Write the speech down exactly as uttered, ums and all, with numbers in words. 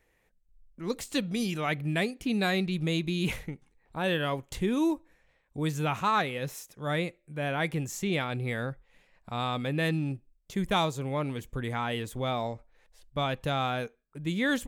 looks to me like nineteen ninety, maybe, I don't know, two was the highest, right, that I can see on here. Um, and then two thousand one was pretty high as well. But uh, the years